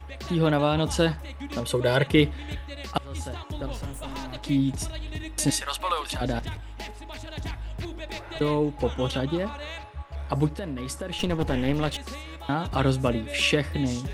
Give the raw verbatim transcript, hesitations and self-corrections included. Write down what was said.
Tího na Vánoce, tam jsou dárky a zase dal jsem tam nějaký, jsem si rozbalil třeba dárky. Jdou po pořadě a buď ten nejstarší nebo ten nejmladší a rozbalí všechny